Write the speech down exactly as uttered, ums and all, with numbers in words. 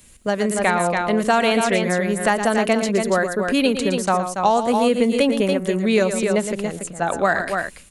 Levin scowled, and without answering her, he sat down again to his work, repeating to himself all that he had been thinking of the real significance of that work.